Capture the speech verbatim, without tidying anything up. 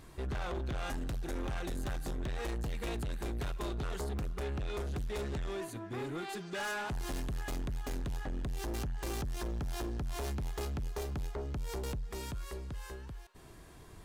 И до утра отрывались от земли. Тихо-тихо капал дождь, и мы были уже пьяны. Ой, заберу тебя.